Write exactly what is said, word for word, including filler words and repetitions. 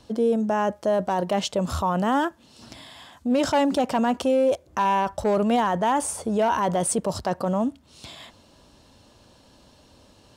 بعد برگشتیم خانه. میخوایم که کمک قرمه عدس یا عدسی پخته کنم.